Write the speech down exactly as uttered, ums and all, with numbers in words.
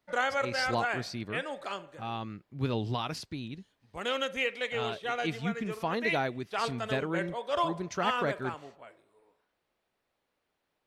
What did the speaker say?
a slot receiver um, with a lot of speed. Uh, if you can find a guy with some veteran proven track record,